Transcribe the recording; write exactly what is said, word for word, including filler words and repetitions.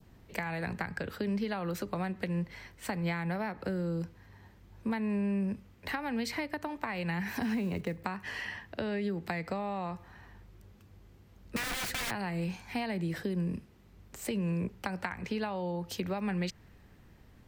การอะไรต่างๆเกิดขึ้นที่เรารู้สึกว่ามันเป็นสัญญาณว่าแบบเออมันถ้ามันไม่ใช่ก็ต้องไปนะอะไรอย่างเงี้ยเก็ทปะเอออยู่ไปก็ไม่ใช่อะไรให้อะไรดีขึ้นสิ่งต่างๆที่เราคิดว่ามันไม่